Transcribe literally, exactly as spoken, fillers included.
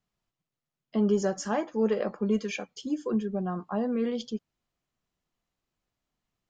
In dieser Zeit wurde er politisch aktiv und übernahm allmählich die